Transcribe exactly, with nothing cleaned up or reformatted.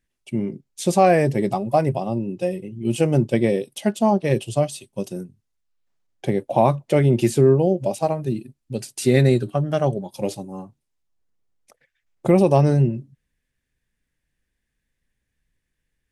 좀 수사에 되게 난관이 많았는데 요즘은 되게 철저하게 조사할 수 있거든. 되게 과학적인 기술로 막 사람들이 뭐 디엔에이도 판별하고 막 그러잖아. 그래서 나는